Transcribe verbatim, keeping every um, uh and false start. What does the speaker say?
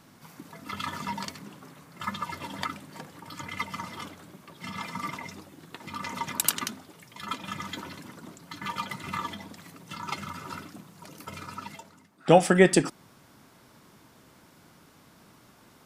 Don't forget to